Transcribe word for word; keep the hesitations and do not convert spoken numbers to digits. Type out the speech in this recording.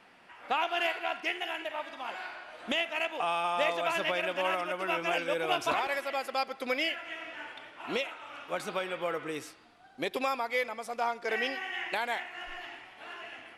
කාමරයකටවත් ගෙන්න ගන්න එපා පුතුමාලා. මේ කරපු දේශපාලන සභා සභාපතිතුමනි මේ what's the point of order please. මෙතුමා මගේ නම සඳහන් කරමින් නෑ නෑ